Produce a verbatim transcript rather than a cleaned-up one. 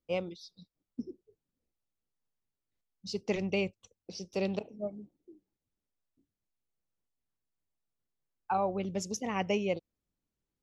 هي مش مش الترندات مش الترندات خالص. او البسبوسه العاديه.